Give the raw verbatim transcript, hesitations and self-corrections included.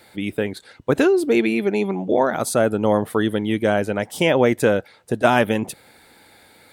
things, but this is maybe even even more outside the norm for even you guys, and I can't wait to to dive into